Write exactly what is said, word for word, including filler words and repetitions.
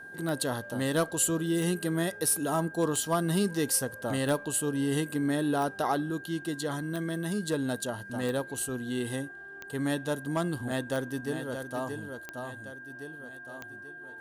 देखना चाहता। मेरा कसूर ये है कि मैं इस्लाम को रुस्वा नहीं देख सकता। मेरा कसूर ये है कि मैं ला ताल्लुकी के जहन्नम में नहीं जलना चाहता। मेरा कसूर ये है कि मैं दर्दमंद हूँ, मैं दर्द दिल रखता हूँ।